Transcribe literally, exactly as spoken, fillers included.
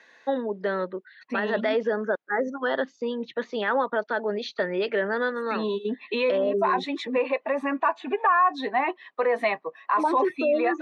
mudando, mas há Sim. dez anos atrás não era assim, tipo assim, ah, uma protagonista negra, não, não, não, não. Sim, e aí é... a gente vê representatividade, né? Por exemplo, a Mas sua filha